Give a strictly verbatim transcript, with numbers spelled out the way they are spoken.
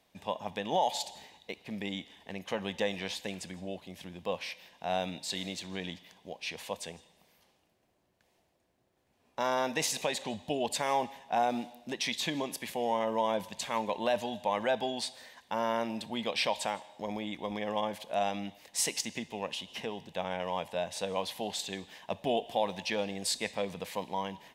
have been lost, it can be an incredibly dangerous thing to be walking through the bush. Um, so you need to really watch your footing. And this is a place called Boer Town. Um, literally two months before I arrived, the town got leveled by rebels, and we got shot at when we, when we arrived. Um, sixty people were actually killed the day I arrived there, so I was forced to abort part of the journey and skip over the front line